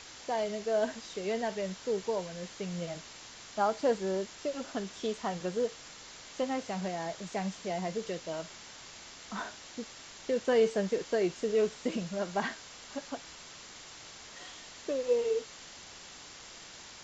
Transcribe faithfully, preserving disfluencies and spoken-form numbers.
在那个学院那边度过我们的新年，然后确实就很凄惨，可是现在想回来想起来还是觉得啊，就就这一生就这一次就行了吧。对。